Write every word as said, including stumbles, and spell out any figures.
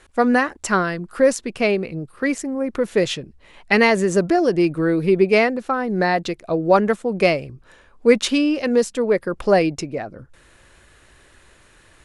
From that time, Chris became increasingly proficient, and as his ability grew, he began to find Magic a wonderful game, which he and Mister Wicker played together.